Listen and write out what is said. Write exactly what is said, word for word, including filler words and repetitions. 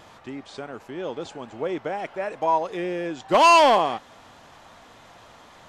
Deep center field. This one's way back. That ball is gone.